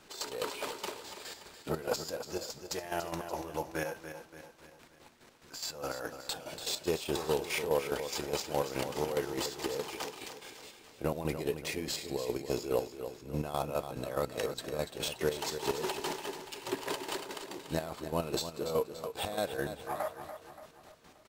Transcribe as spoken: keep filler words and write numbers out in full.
stitch. We're going to set this down a little bit so that our stitch is a little shorter, so it's more of an embroidery stitch. We don't want to get it too slow because it'll knot up in there. Okay, let's go back to straight stitch. Now if we wanted to sew a pattern,